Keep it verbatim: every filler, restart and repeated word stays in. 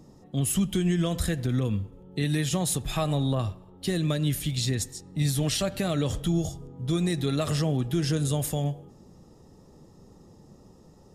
ont soutenu l'entraide de l'homme. Et les gens, subhanallah, quel magnifique geste. Ils ont chacun à leur tour donné de l'argent aux deux jeunes enfants